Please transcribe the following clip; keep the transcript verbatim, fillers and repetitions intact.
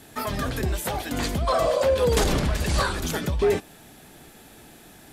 From nothing to something different. Don't do the right to the trick.